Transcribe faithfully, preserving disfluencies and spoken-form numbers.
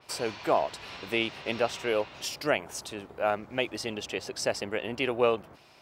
So got the industrial strength to um, make this industry a success in Britain, indeed a world